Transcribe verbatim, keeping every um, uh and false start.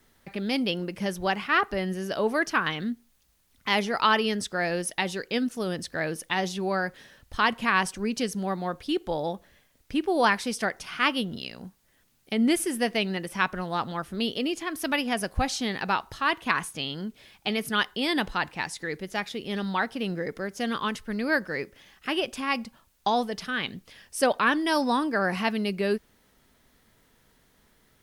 recommending, because what happens is over time, as your audience grows, as your influence grows, as your podcast reaches more and more people, people will actually start tagging you. And this is the thing that has happened a lot more for me. Anytime somebody has a question about podcasting and it's not in a podcast group, it's actually in a marketing group or it's in an entrepreneur group, I get tagged all the time. So I'm no longer having to go